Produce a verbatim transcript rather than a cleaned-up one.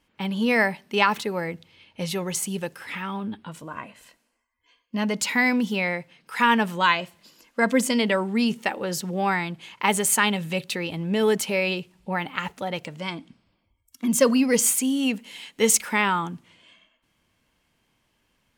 And here, the afterword is you'll receive a crown of life. Now, the term here, crown of life, represented a wreath that was worn as a sign of victory in military or an athletic event. And so we receive this crown